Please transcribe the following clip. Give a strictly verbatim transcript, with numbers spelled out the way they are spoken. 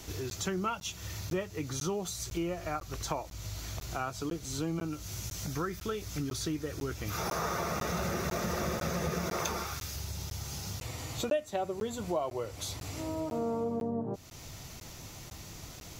is too much, that exhausts air out the top. Uh, so let's zoom in briefly and you'll see that working. So that's how the reservoir works.